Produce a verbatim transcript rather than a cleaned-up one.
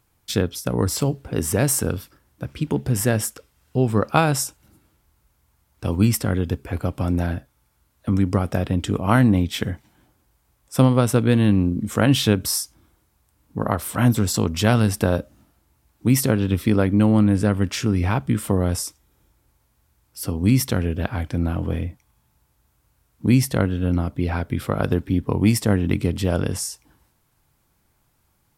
that were so possessive, that people possessed over us, that we started to pick up on that and we brought that into our nature. Some of us have been in friendships where our friends were so jealous that we started to feel like no one is ever truly happy for us. So we started to act in that way. We started to not be happy for other people. We started to get jealous.